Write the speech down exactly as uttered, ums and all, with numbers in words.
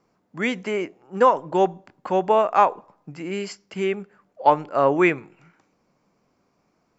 We did not go cobble out this team on a whim.